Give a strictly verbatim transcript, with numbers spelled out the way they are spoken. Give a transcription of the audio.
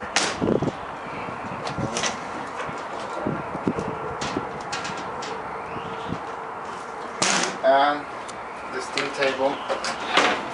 And the steam table